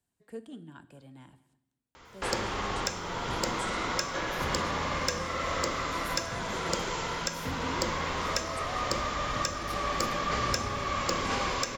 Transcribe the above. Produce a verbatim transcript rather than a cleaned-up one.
Cooking not good enough.